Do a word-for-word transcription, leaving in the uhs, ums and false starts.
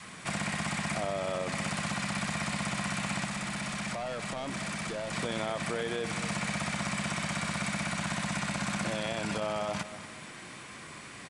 Uh, fire pump, gasoline operated, and uh,